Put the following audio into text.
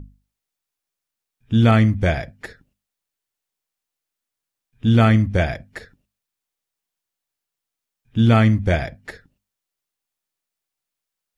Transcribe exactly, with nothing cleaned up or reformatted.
line back, line back, line back,